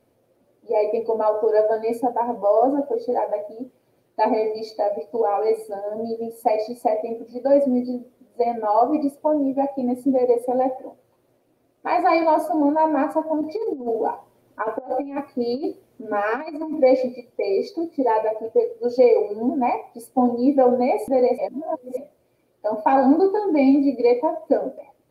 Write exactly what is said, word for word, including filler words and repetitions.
E aí tem como autora Vanessa Barbosa, foi tirada aqui da revista virtual Exame, vinte e sete de setembro de dois mil e dezenove, disponível aqui nesse endereço eletrônico. Mas aí o nosso Mão na Massa continua. A autora tem aqui mais um trecho de texto, tirado aqui do G um, né? Disponível nesse endereço. Então, falando também de Greta Thunberg.